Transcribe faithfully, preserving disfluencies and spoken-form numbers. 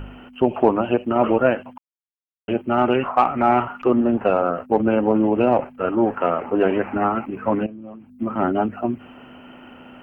ช่วงฝนนะเฮ็ดนาบ่ได้เฮ็ดนาเลยปะนาต้นนึงก็บ่แม่บ่อยู่แล้วแต่ลูกก็บ่อยากเฮ็ดนาที่เข้าในเมืองมาหางานทำ